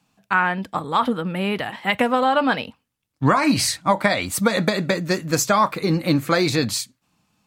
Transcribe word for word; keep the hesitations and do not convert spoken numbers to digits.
and a lot of them made a heck of a lot of money. Right, okay. But, but, but the, the stock in, inflated